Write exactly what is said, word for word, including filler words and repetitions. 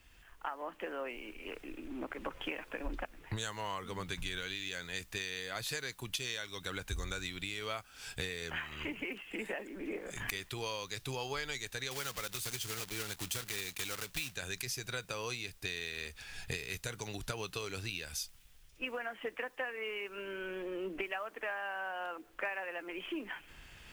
A vos te doy lo que vos quieras preguntarme. Mi amor, cómo te quiero, Lilian. Este, ayer escuché algo que hablaste con Daddy Brieva. Eh, sí, sí, Daddy Brieva. Que estuvo, que estuvo bueno y que estaría bueno para todos aquellos que no lo pudieron escuchar, que, que lo repitas. ¿De qué se trata hoy este eh, estar con Gustavo todos los días? Y bueno, se trata de, de la otra cara de la medicina.